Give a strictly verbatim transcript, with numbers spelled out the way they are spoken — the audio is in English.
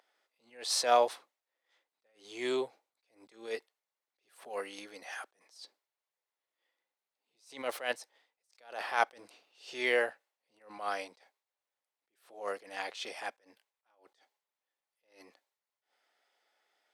in yourself that you can do it before it even happens. You see, my friends, it's got to happen here in your mind before it can actually happen out in